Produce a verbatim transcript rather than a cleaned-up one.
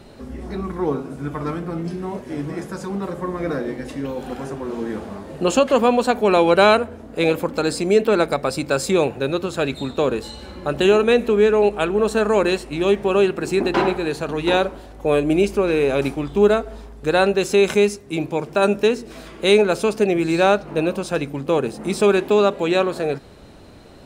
El rol del Departamento Andino en esta segunda reforma agraria que ha sido propuesta por el gobierno. Nosotros vamos a colaborar en el fortalecimiento de la capacitación de nuestros agricultores. Anteriormente hubieron algunos errores y hoy por hoy el presidente tiene que desarrollar con el ministro de Agricultura grandes ejes importantes en la sostenibilidad de nuestros agricultores y sobre todo apoyarlos en el